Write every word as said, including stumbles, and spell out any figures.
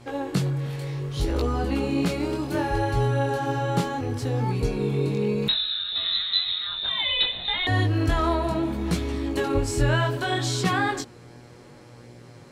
Surely you ran to me. No, no suffer.